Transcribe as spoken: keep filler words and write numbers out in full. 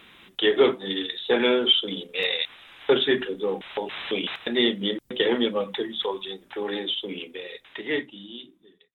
结合比现在水面特色这种水，那你明显明白对手间都是水面这个地。